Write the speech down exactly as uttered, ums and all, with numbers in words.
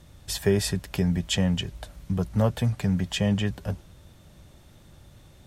His face it can be changed, but nothing can be changed at